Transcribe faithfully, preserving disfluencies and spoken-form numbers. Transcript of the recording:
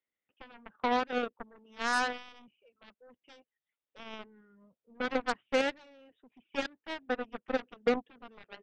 que a lo mejor eh, comunidades eh, mapuche eh, no les va a ser eh, suficiente, pero yo creo que dentro de la